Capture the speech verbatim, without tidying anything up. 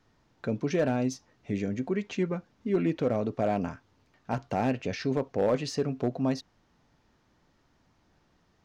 Campos Gerais, região de Curitiba e o litoral do Paraná. À tarde, a chuva pode ser um pouco mais